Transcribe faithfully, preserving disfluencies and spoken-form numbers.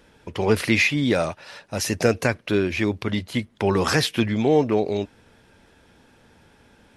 Quand on réfléchit à, à cet intact géopolitique pour le reste du monde, on, on